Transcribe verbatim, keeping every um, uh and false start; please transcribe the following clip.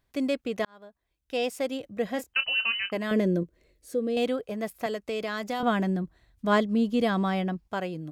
ത്തിന്റെ പിതാവ് കേസരി ബൃഹസ്പതിയുടെ മകനാണെന്നും സുമേരു എന്ന സ്ഥലത്തെ രാജാവാണെന്നും വാൽമീകി രാമായണം പറയുന്നു.